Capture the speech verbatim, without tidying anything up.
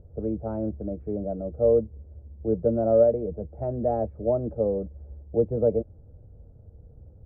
three times to make sure you ain't got no code. We've done that already. It's a ten dash one code, which is like an